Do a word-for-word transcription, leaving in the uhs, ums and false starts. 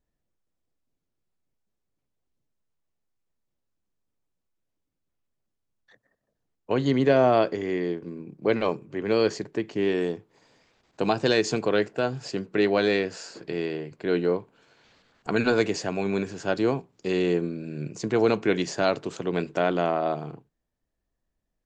Oye, mira, eh, bueno, primero decirte que tomaste la decisión correcta, siempre igual es, eh, creo yo, a menos de que sea muy, muy necesario, eh, siempre es bueno priorizar tu salud mental a,